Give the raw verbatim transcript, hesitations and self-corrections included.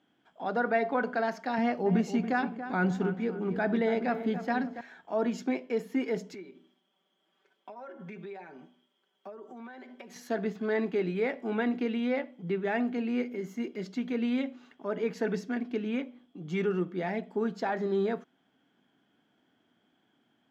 Other backward class का है OBC का पाँच सौ रुपये, उनका भी लगेगा फीस चार्ज। और इसमें एस सी एस टी और दिव्यांग और वुमेन एक्स सर्विसमैन के लिए, वुमेन के लिए, दिव्यांग के लिए, एस सी एस टी के लिए और एक सर्विसमैन के लिए जीरो रुपया है, कोई चार्ज नहीं है।